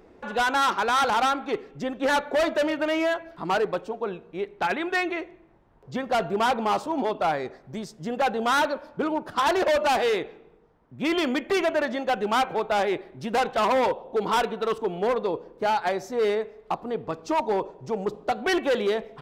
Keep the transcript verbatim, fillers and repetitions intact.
गाना हलाल हराम की, जिनके यहां कोई तमीज नहीं है, हमारे बच्चों को ये तालीम देंगे? जिनका दिमाग मासूम होता है, जिनका दिमाग बिल्कुल खाली होता है, गीली मिट्टी की तरह जिनका दिमाग होता है, जिधर चाहो कुम्हार की तरह उसको मोड़ दो, क्या ऐसे अपने बच्चों को जो मुस्तकबिल के लिए